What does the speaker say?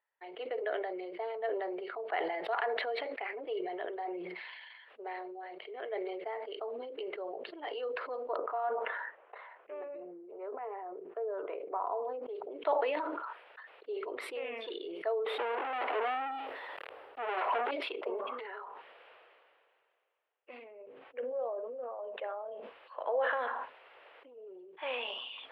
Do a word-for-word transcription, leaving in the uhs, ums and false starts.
Cái việc nợ nần này ra, nợ nần thì không phải là do ăn chơi chất cáng gì mà nợ nần, mà ngoài cái nợ nần này ra thì ông ấy bình thường cũng rất là yêu thương vợ con. Ừ. Nếu mà bây giờ để bỏ ông ấy thì cũng tội á, thì cũng xin ừ. chị dâu xuống. Ừ. Không biết chị tính thế nào. Ừ. Đúng rồi, đúng rồi, trời ơi, khổ quá ha. Ừ. Hey.